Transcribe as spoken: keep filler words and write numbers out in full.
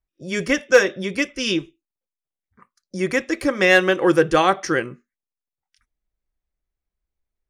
you get the you get the you get the commandment or the doctrine